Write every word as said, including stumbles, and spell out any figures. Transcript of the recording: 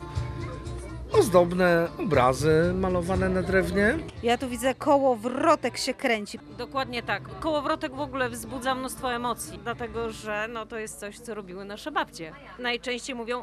Ozdobne obrazy malowane na drewnie. Ja tu widzę kołowrotek się kręci. Dokładnie tak. Kołowrotek w ogóle wzbudza mnóstwo emocji, dlatego że no, to jest coś, co robiły nasze babcie. Najczęściej mówią